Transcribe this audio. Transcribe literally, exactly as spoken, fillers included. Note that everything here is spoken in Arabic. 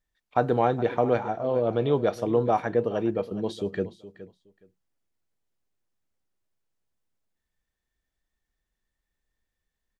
حد معين بيحاولوا يحققوا امانيه وبيحصل لهم بقى حاجات غريبه في النص وكده.